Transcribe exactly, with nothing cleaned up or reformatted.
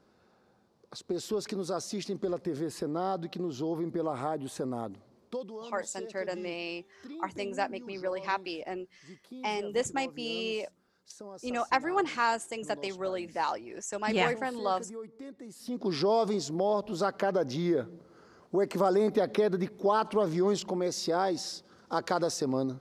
as pessoas que nos assistem pela T V Senado e que nos ouvem pela Rádio Senado. Heart-centered, and they are things that make me really happy. And and this might be, you know, everyone has things that they really value. So my yeah. boyfriend loves. oitenta e cinco jovens mortos a cada dia, o equivalente à queda de quatro aviões comerciais a cada semana.